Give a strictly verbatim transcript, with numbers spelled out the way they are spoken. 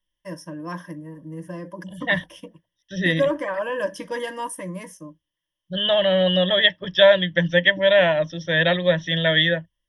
medio salvaje en, en esa época, porque yo Sí. creo que ahora los chicos ya no hacen eso. No, no, no, no lo había escuchado ni pensé que fuera a suceder algo así en la vida.